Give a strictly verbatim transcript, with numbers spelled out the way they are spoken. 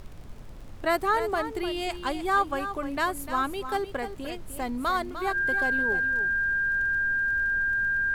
પ્રધાનમંત્રીએ અય્યા વૈકુંડા સ્વામીકલ પ્રત્યે સન્માન વ્યક્ત કર્યું.